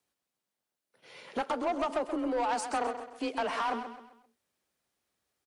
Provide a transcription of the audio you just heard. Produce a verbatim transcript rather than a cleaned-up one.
لقد وظف كل معسكر في الحرب